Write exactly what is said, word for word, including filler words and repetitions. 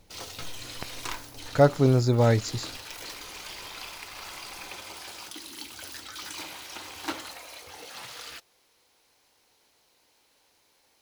Как вы называетесь?